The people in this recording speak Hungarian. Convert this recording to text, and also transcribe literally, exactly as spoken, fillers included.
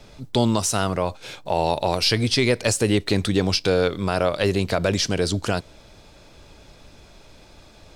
tonna számra a, a segítséget. Ezt egyébként ugye most már egyre inkább elismeri az ukrán